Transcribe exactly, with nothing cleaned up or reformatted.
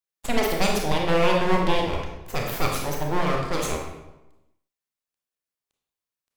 So Mister Benjamin married Lord David, and such was the royal pleasure.